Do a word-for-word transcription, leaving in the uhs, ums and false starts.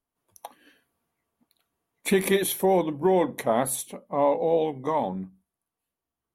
Tickets for the broadcast are all gone.